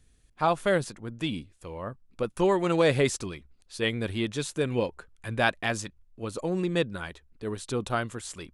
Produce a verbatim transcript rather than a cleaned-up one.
How fares it with thee, Thor?" But Thor went away hastily, saying that he had just then woke, and that as it was only midnight, there was still time for sleep.